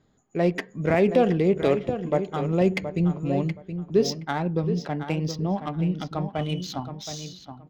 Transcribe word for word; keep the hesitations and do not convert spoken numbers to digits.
Like Brighter Later, but unlike Pink Moon, this album contains no unaccompanied songs.